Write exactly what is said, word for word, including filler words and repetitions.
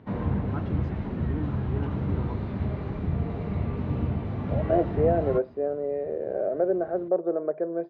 ماشي يعني، بس يعني عماد النحاس برضو لما كان ماسك